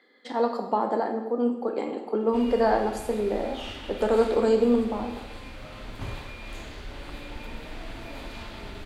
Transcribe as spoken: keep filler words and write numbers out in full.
مش علاقة ببعض، لأ نكون ك يعني كلّهم كده نفس ال الدرجات قريبين من بعض.